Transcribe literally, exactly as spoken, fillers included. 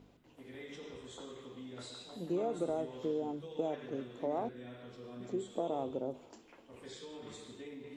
География, пятый класс, параграф.